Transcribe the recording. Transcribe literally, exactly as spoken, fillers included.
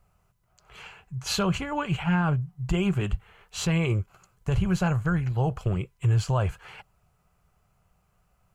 So here we have David saying that he was at a very low point in his life.